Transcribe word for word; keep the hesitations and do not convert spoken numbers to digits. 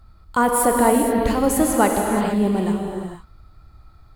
आज सकाळी उठावंसंच वाटत नाहीये मला.